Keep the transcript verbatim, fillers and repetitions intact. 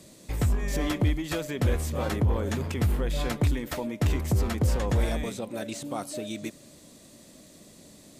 So you baby just a bet spotty boy, looking fresh and clean for me kicks to me top. Boy I buzz up na the spot, so you be